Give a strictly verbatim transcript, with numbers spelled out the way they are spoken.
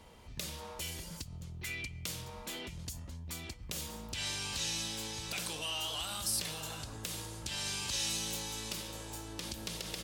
Taková láska